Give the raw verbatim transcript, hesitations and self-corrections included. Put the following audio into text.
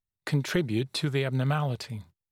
contribute to the abnormality.